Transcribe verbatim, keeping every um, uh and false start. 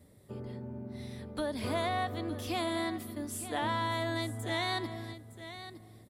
But heaven can feel silent and